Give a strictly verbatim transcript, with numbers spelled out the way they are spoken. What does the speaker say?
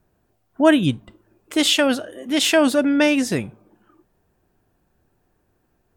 What are you... This show's... This show's amazing.